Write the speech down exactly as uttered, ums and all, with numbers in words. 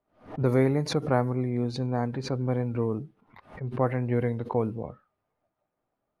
The variants were primarily used in the anti-submarine role, important during the Cold War.